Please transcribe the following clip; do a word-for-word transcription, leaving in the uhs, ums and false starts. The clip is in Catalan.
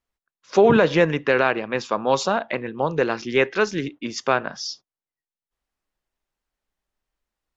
Fou la gent literària més famosa en el món de les lletres hispanes.